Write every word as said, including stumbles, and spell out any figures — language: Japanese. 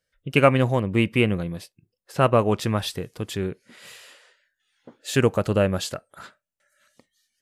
池上の方の ブイピーエヌ が今、サーバーが落ちまして、途中、収録が途絶えました。